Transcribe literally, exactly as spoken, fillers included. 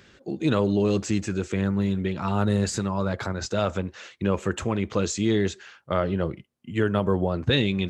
you know, loyalty to the family and being honest and all that kind of stuff. And, you know, for twenty plus years, uh, you know, your number one thing